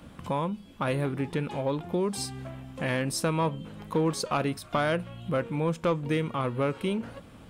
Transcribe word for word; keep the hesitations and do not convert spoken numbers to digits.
com. I have written all codes, and some of codes are expired but most of them are working.